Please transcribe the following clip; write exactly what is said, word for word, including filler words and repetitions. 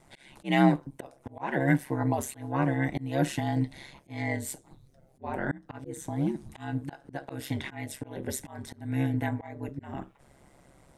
You know, the water, if we're mostly water in the ocean, is water, obviously. Um, the, the ocean tides really respond to the moon, then why would not